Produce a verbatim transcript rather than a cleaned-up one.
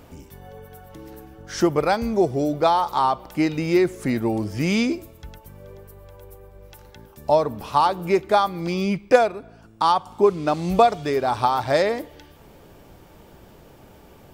शुभ रंग होगा आपके लिए फिरोजी और भाग्य का मीटर आपको नंबर दे रहा है